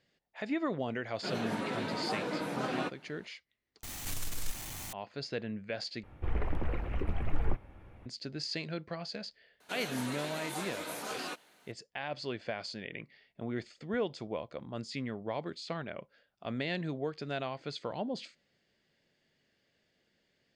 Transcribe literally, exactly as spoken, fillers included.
Have you ever wondered how someone becomes a saint in the Catholic Church? Office that investigates to this sainthood process? I had no idea about this. It's absolutely fascinating, and we are thrilled to welcome Monsignor Robert Sarno, a man who worked in that office for almost